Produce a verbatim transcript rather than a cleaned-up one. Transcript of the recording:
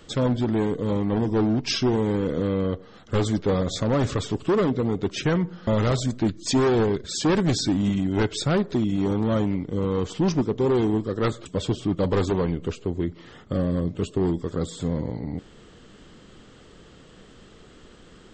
На самом деле намного лучше развита сама инфраструктура интернета, чем развиты те сервисы и веб-сайты и онлайн-службы, которые как раз способствуют образованию, то, что вы, то, что вы как раз